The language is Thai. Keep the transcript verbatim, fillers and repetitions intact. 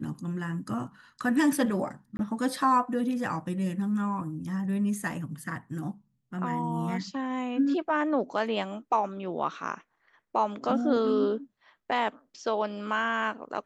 เนาะกำลังก็ค่อนข้างสะดวกแล้วเขาก็ชอบด้วยที่จะออกไปเดินข้างนอกอย่างเงี้ยด้วยนิสัยของสัตว์เนาะประอ๋อมาณเนี้ยใช่อืมที่บ้านหนูก็เลี้ยงปอมอยู่อะค่ะปอมก็อ๋คืออแบบโซนมากแล้ว